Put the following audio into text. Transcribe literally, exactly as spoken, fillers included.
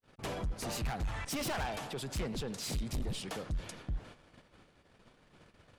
仔细看，接下来就是见证奇迹的时刻。